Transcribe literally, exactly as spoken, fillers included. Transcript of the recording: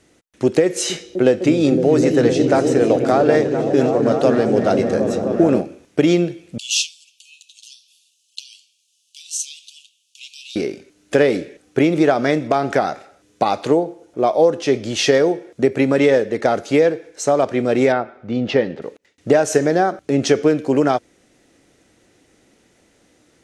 Puteți plăti impozitele și taxele locale în următoarele modalități. unu. Prin trei. Prin virament bancar. patru. La orice ghișeu de primărie de cartier sau la primăria din centru. De asemenea, începând cu luna